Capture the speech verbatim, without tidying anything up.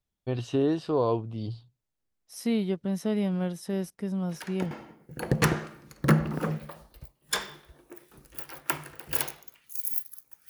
¿Mercedes o Audi? Sí, yo pensaría en Mercedes, que es más viejo.